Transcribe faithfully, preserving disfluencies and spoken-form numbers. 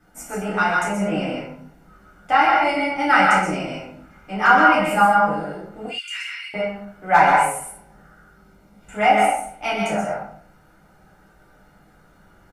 For the item name, type in an item name. In our example, we type in rice. Press enter.